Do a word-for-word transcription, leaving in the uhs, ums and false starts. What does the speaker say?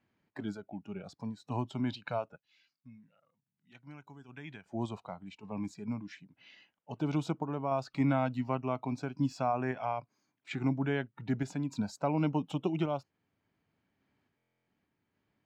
krize kultury, aspoň z toho, co mi říkáte. Jakmile covid odejde v uvozovkách, když to velmi zjednoduším, otevřou se podle vás kina, divadla, koncertní sály a všechno bude, jak kdyby se nic nestalo, nebo co to udělá?